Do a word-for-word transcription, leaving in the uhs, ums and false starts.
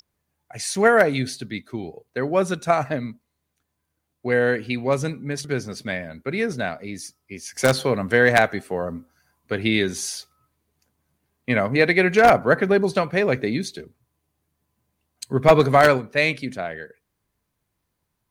I swear I used to be cool. There was a time where he wasn't Mister Businessman, but he is now. He's he's successful, and I'm very happy for him. But he is, you know, he had to get a job. Record labels don't pay like they used to. Republic of Ireland, thank you, Tiger.